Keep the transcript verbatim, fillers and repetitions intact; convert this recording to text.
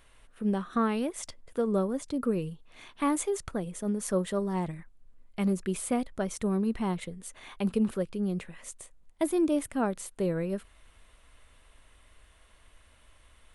from the highest to the lowest degree, has his place on the social ladder, and is beset by stormy passions and conflicting interests, as in Descartes' theory of